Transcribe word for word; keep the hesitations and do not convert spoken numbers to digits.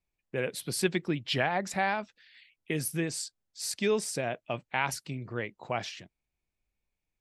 that specifically Jags have is this skill set of asking great questions.